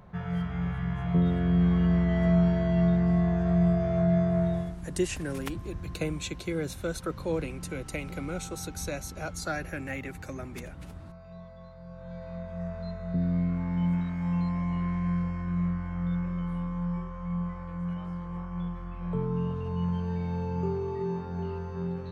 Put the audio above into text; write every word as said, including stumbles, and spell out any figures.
Additionally, it became Shakira's first recording to attain commercial success outside her native Colombia.